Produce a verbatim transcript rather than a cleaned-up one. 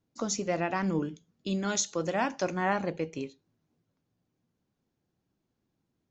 es considerarà nul i no es podrà tornar a repetir.